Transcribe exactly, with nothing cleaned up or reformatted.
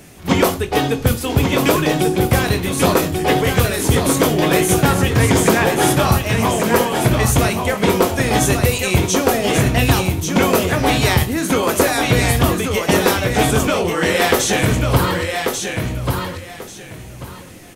We off to get the pimp so we can do this. We gotta do something if we're gonna skip school. It's everything is that it's starting homeroom. It's like every month is a day in June, and I'm in June, and we at his door tapping. Probably getting louder 'cause there's no reaction. There's no reaction.